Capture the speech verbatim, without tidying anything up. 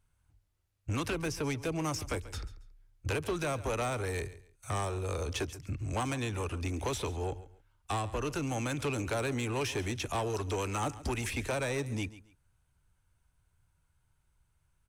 nu trebuie să uităm un aspect. Dreptul de apărare al oamenilor din Kosovo a apărut în momentul în care Milošević a ordonat purificarea etnică.